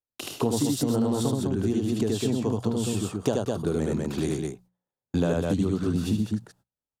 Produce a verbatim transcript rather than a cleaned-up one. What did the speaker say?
consiste en un ensemble de vérifications portant sur quatre domaines clés: la bibliographie,